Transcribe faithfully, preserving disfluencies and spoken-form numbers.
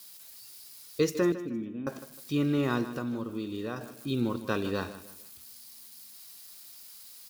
Esta enfermedad tiene alta morbilidad y mortalidad.